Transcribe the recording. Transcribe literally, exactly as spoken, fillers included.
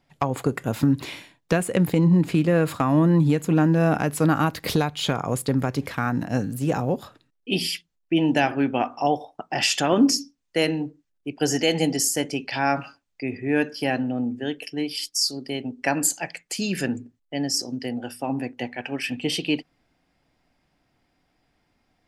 aufgegriffen. Das empfinden viele Frauen hierzulande als so eine Art Klatsche aus dem Vatikan. Sie auch? Ich bin darüber auch erstaunt, denn die Präsidentin des Z D K gehört ja nun wirklich zu den ganz Aktiven, wenn es um den Reformweg der katholischen Kirche geht.